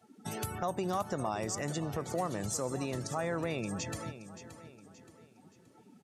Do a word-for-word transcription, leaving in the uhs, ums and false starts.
helping optimize engine performance over the entire range.